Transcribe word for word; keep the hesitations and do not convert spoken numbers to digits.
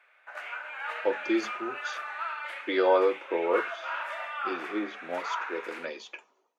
Of these books, "Creole Proverbs" is his most recognized.